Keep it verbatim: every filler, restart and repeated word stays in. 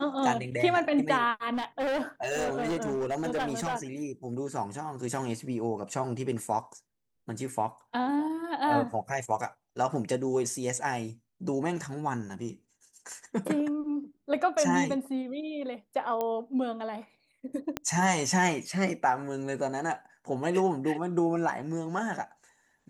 จานแดงๆที่มันเป็นจานอ่ะเออเออมันไม่ใช่ทูแล้วมันจะมีช่องซีรีส์ผมดูสองช่องคือช่อง เอช บี โอ กับช่องที่เป็น Fox มันชื่อ Fox อ่าเออของค่าย Fox อ่ะแล้วผมจะดู ซี เอส ไอ ดูแม่งทั้งวันนะพี่จริงแล้วก็เป็นมีเป็นซีรีส์เลยจะเอาเมืองอะไรใช่ใช่ใช่ตามเมืองเลยตอนนั้นอ่ะผมไม่รู้ผมดูมันดูมันหลายเมืองมากอ่ะ